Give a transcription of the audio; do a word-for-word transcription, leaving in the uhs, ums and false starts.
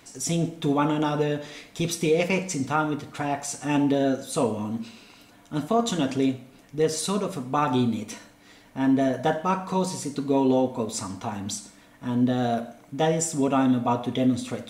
sync to one another, keeps the effects in time with the tracks, and uh, so on. Unfortunately, there's sort of a bug in it, and uh, that bug causes it to go local sometimes, and uh, that is what I'm about to demonstrate